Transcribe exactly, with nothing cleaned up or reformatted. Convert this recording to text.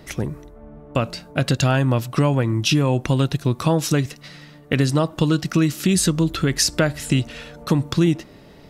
But at a time of growing geopolitical conflict, it is not politically feasible to expect the complete